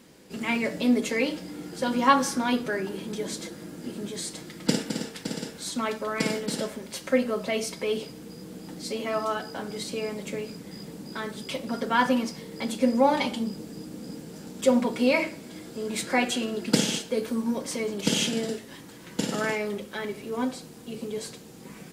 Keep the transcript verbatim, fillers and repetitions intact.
Now you're in the tree. So if you have a sniper, you can just you can just snipe around and stuff, and it's a pretty good place to be. See how hot I'm just here in the tree. And you can, but the bad thing is, and you can run and can jump up here. You can just crouch here and you can sh they can come upstairs and shoot around. And if you want, you can just